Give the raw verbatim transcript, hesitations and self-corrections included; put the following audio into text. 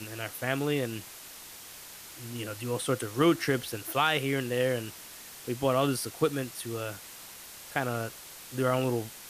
and our family, and you know, do all sorts of road trips and fly here and there. And we bought all this equipment to uh, kind of do our own little